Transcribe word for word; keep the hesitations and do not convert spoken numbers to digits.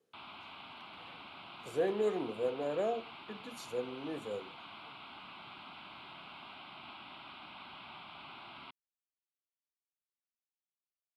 D ayen ur nban ara i d-ittbanen iban.